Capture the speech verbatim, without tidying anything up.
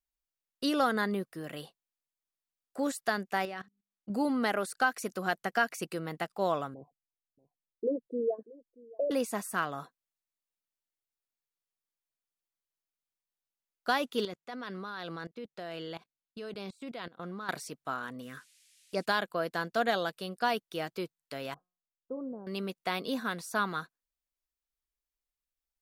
Ilona Nykyri. Kustantaja Gummerus kaksituhattakaksikymmentäkolme. Lukija Elisa Salo. Kaikille tämän maailman tytöille, joiden sydän on marsipaania. Ja tarkoitan todellakin kaikkia tyttöjä. Tunne on nimittäin ihan sama,